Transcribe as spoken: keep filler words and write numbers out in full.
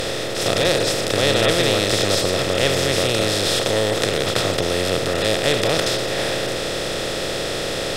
So yeah, it's, it's man, everything is picking up a lot. Everything is just skyrocketing. I can't believe it, bro. Yeah, hey, but